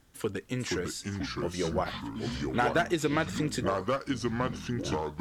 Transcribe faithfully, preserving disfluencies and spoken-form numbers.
for the interests, for the interests of your wife. Of your now wife. That is a mad thing to do. Now that is a mad thing to do.